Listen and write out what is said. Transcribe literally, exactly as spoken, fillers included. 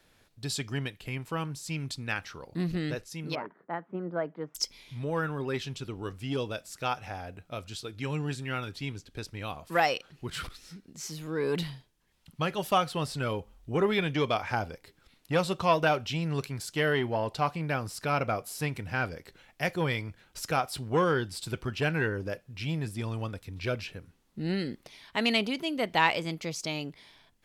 disagreement came from seemed natural. Mm-hmm. That seemed yeah, like that seemed like just more in relation to the reveal that Scott had of just like, the only reason you're on the team is to piss me off. Right. Which was... This is rude. Michael Fox wants to know, what are we going to do about Havoc? He also called out Jean looking scary while talking down Scott about Synch and Havoc, echoing Scott's words to the progenitor that Jean is the only one that can judge him. Mm. I mean, I do think that that is interesting.